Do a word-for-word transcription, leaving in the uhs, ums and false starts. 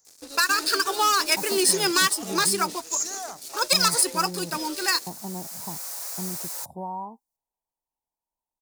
Para tan omo April ni sini March masih rokok. Roti masih si porok tu itu mungkin lah. On est trois.